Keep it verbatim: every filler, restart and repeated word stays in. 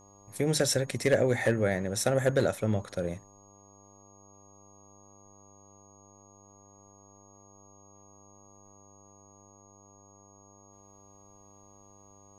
في مسلسلات كتيرة قوي حلوة يعني، بس انا بحب الافلام اكتر يعني.